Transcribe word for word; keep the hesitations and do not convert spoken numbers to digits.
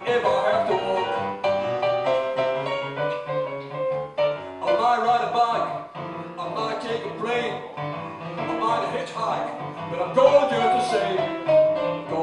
Ever talk. I might ride a bike, I might take a plane, I might hitchhike, but I'm going just the same.